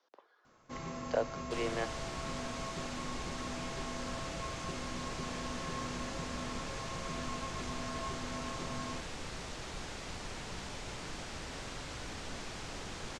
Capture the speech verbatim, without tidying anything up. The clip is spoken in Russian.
Так, время.